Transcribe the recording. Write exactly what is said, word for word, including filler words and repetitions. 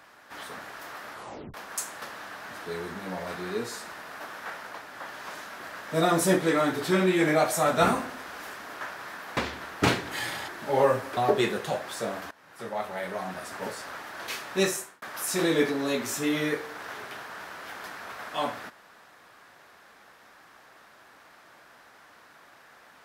So, just bear with me while I do this. Then I'm simply going to turn the unit upside down, or I'll be at the top, so it's the right way around, I suppose. This silly little legs here are